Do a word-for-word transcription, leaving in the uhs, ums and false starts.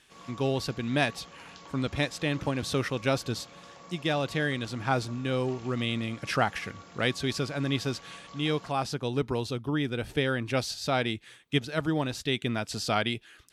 goals have been met from the standpoint of social justice, egalitarianism has no remaining attraction, right? So he says, and then he says, neoclassical liberals agree that a fair and just society gives everyone a stake in that society,